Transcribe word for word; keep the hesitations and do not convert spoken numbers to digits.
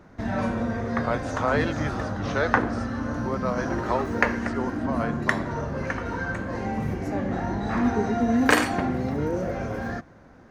Als Teil dieses Geschäfts wurde eine Kaufoption vereinbart.